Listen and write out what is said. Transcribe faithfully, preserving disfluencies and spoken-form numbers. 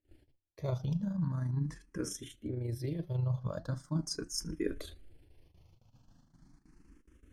Karina meint, dass sich die Misere noch weiter fortsetzen wird.